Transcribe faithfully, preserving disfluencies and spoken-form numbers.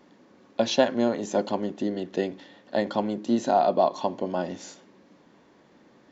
a shared meal is a committee meeting and committees are about compromise